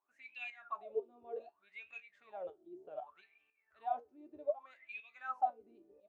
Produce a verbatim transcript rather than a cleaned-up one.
സീറ്റായ പതിമൂന്നാം വാർഡിൽ വിജയപ്രതീക്ഷയിലാണ് ഈ സ്ഥാനാർത്ഥി. രാഷ്ട്രീയത്തിന് പുറമെ യുവകലാ സാഹിതി